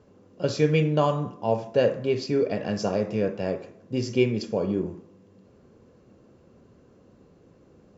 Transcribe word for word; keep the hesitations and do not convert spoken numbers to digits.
assuming none of that gives you an anxiety attack this game is for you